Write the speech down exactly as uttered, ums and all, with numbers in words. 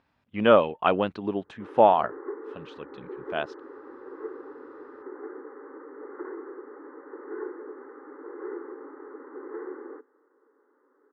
You know, I went a little too far, von Schlichten confessed.